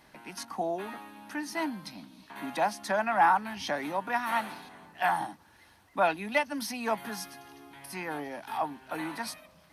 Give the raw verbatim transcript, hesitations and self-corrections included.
It's called presenting. You just turn around and show your behind... Uh, well, you let them see your posterior... Oh, oh, you just